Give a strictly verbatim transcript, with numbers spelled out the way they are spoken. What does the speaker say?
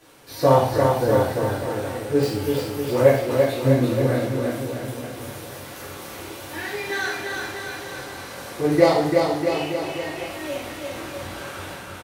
Soft, soft, soft, soft. This is, this is wet, wet, wet, wet, wet, wet. What do you got? What do you got? What do you got? What do you got?